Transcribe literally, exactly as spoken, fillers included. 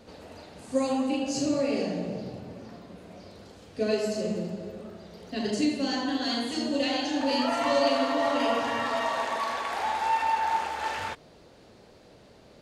From Victoria goes to number two five nine, Silkwood Angel wins for the